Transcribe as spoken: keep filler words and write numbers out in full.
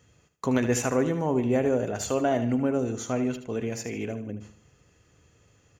Con el desarrollo inmobiliario de la zona, el número de usuarios podría seguir aumentando.